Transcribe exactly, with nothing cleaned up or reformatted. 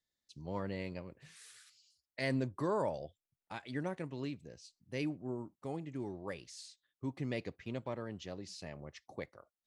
morning. I'm, and the girl, uh, you're not going to believe this. They were going to do a race who can make a peanut butter and jelly sandwich quicker.